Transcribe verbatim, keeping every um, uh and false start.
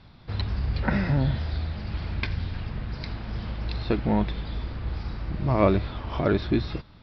საკმაოდ მაღალი ხარისხის